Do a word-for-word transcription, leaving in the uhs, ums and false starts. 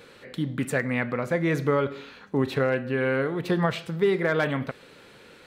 kibicegni ebből az egészből, úgyhogy, úgyhogy most végre lenyomtam